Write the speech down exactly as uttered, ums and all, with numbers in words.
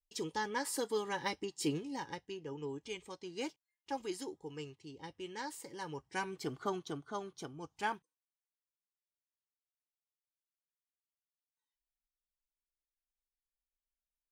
Chúng ta nát server ra i pê chính là i pê đấu nối trên FortiGate. Trong ví dụ của mình thì i pê nát sẽ là một trăm chấm không chấm không chấm một trăm.